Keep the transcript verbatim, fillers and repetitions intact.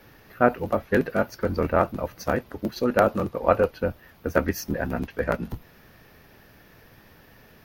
Grad Oberfeldarzt können Soldaten auf Zeit, Berufssoldaten und beorderte Reservisten ernannt werden.